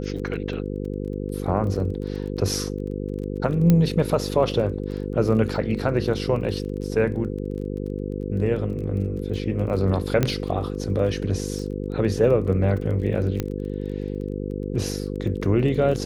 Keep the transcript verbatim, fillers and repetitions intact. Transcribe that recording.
setzen könnte. Wahnsinn. Das kann ich mir fast vorstellen. Also eine K I kann sich ja schon echt sehr gut lehren in verschiedenen, also nach Fremdsprache zum Beispiel. Das habe ich selber bemerkt irgendwie. Also die ist geduldiger als